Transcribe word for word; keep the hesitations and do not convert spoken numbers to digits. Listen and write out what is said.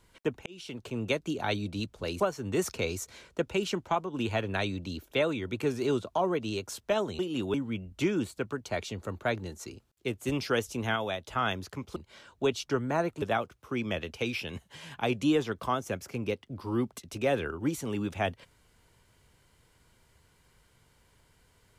the patient can get the I U D placed. Plus, in this case, the patient probably had an I U D failure because it was already expelling, completely reduce the protection from pregnancy. It's interesting how at times, complete, which dramatically without premeditation, ideas or concepts can get grouped together. Recently, we've had